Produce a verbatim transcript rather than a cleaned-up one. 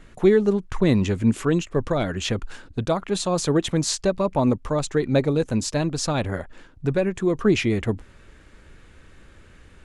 queer little twinge of infringed proprietorship, the doctor saw Sir Richmond step up on the prostrate megalith and stand beside her, the better to appreciate her